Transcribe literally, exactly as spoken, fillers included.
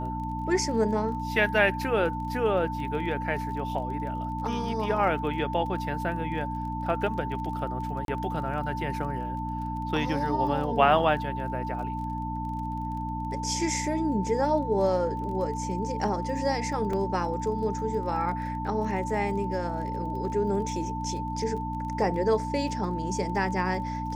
为什么呢？现在这这几个月开始就好一点了。第一、哦、第二个月，包括前三个月，他根本就不可能出门，也不可能让他见生人，所以就是我们完完全全在家里。哦、其实你知道我我前几哦，就是在上周吧，我周末出去玩，然后还在那个，我就能体体就是感觉到非常明显，大家